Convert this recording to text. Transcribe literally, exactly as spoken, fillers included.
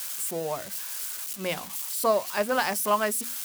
for male. So I feel like as long as